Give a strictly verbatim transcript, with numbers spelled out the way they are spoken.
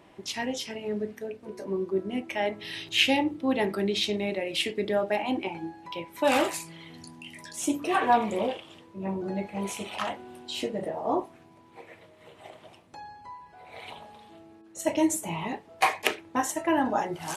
cara-cara yang betul untuk menggunakan shampoo dan conditioner dari Sugar Doll by N N. Okay, first, sikat rambut dengan menggunakan sikat Sugar Doll. Second step, basahkan rambut anda